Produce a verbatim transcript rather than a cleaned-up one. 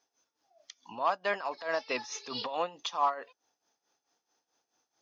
Modern alternatives to bone char